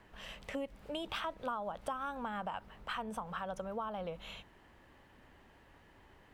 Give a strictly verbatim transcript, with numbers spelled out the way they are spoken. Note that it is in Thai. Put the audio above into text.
คือนี่ถ้าเราอะจ้างมาแบบพันสองพันเราจะไม่ว่าอะไรเลย